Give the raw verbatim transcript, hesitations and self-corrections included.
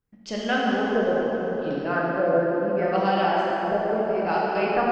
ಚೆನ್ನಾಗ್ ನೋಡ್ಕೋಬೇಕು. ಇಲ್ಲ ಅಂದ್ರೆ ಈ ವ್ಯವಹಾರ ಸಿಕ್ಕಾಪಟ್ಟೆ ಬೇಗ ಕೈ ತಪ್ಪಿ